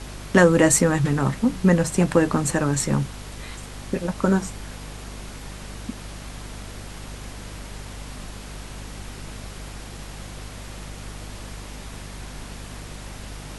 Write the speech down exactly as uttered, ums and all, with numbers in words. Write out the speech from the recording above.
la duración es menor, ¿no? Menos tiempo de conservación. Pero los conoces.